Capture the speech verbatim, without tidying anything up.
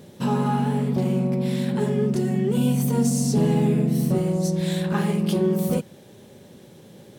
Heartache underneath the surface, I can feel